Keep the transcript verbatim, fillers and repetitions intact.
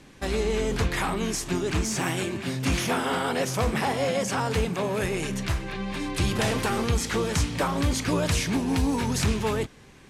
Du kannst nur die sein, die Kleine vom Häuserl im Wald, die beim Tanzkurs ganz kurz schmusen wollt.